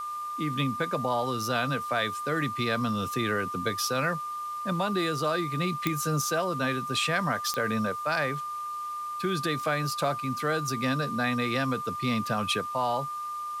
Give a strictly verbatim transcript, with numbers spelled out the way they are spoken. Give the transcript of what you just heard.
Evening Pickleball is on at five thirty p.m. in the theater at the Bick Center. And Monday is all-you-can-eat pizza and salad night at the Shamrock starting at five. Tuesday finds Talking Threads again at nine a.m. at the Peaine Township Hall.